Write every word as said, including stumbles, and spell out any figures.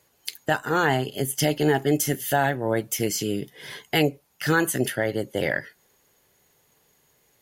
The eye is taken up into thyroid tissue and concentrated there.